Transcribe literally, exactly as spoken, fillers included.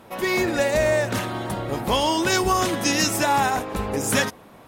Feeling of only one desire is that